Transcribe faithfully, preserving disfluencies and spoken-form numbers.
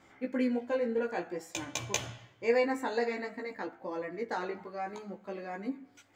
ఇప్పుడు ఈ ముక్కలు ఇందులో కలిపేస్తున్నాను. ఏవైనా చల్లగైనాకనే కలుపుకోవాలండి, తాలింపు కానీ ముక్కలు కానీ